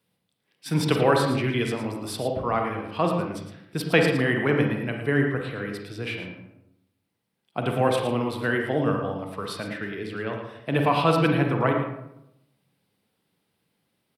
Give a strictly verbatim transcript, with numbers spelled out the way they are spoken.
Since divorce in Judaism was the sole prerogative of husbands, this placed married women in a very precarious position. A divorced woman was very vulnerable in the first century Israel, and if a husband had the right